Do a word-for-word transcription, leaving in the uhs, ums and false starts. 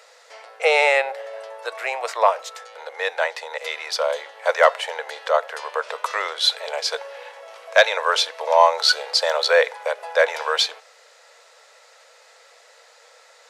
And the dream was launched. In the mid nineteen eighties, I had the opportunity to meet Doctor Roberto Cruz, and I said, that university belongs in San Jose. That, that university